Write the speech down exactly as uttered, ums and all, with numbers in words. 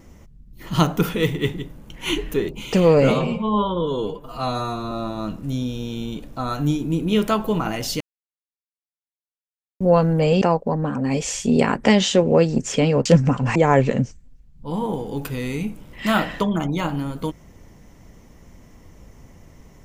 啊，对对，然对，后呃，你呃，你你你有到过马来西亚？我没到过马来西亚，但是我以前有是马来西亚人。哦，OK，那东南亚呢？东